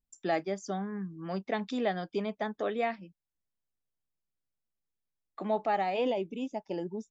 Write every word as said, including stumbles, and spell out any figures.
playas son muy tranquilas, no tiene tanto oleaje. Como para él hay brisa que les gusta.